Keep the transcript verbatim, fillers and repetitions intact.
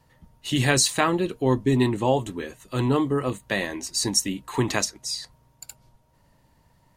He has founded or been involved with a number of bands since the Quintessence.